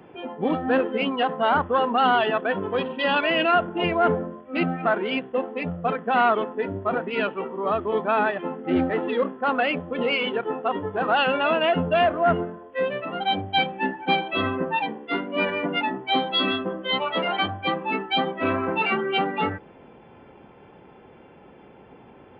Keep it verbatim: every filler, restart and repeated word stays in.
Musser signato a Maia, becco e sciamena attiva, si sparito, si spargaro, si sparvieso fruago gaia, di che si urca me in cuglia, sta se valla nel terra.